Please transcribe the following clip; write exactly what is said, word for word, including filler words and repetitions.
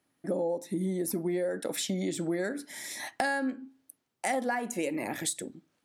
God, he is weird of she is weird. Um, het leidt weer nergens toe.